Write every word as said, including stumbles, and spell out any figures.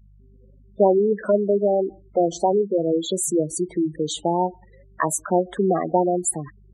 یعنی میخوام بگم داشتن گرایش سیاسی توی کشور از کار تو معدنم سخت.